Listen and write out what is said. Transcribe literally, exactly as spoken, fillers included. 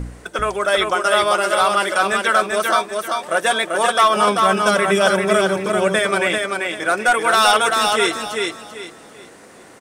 కూడా ఈ బండరావరం గ్రామానికి అందించడం కోసం ప్రజల్ని కోరుతా ఉన్నాం. ప్రణితారెడ్డి గారు ఓటేయమని మీరందరూ కూడా ఆలోచించి